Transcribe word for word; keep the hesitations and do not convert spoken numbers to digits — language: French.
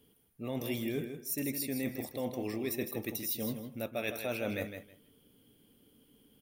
Landrieux, sélectionné pourtant pour jouer cette compétition, n'apparaîtra jamais.